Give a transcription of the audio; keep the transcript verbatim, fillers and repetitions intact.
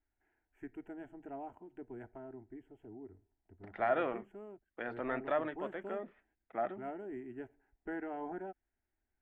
Si tú tenías un trabajo, te podías pagar un piso seguro. Te podías claro, pagar un piso, podías hacer una entrada, una hipoteca, claro. Claro, y, y ya. Pero ahora